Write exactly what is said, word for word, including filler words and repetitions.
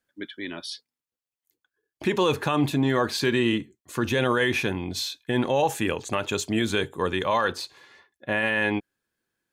between us. People have come to New York City for generations in all fields, not just music or the arts. And